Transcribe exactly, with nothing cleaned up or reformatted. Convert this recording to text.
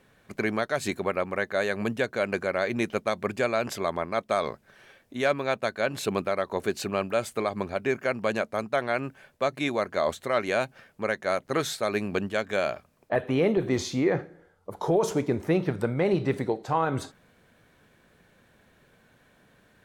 Terima kasih kepada mereka yang menjaga negara ini tetap berjalan selama Natal. Ia mengatakan sementara covid sembilan belas telah menghadirkan banyak tantangan bagi warga Australia, mereka terus saling menjaga. At the end of this year, of course we can think of the many difficult times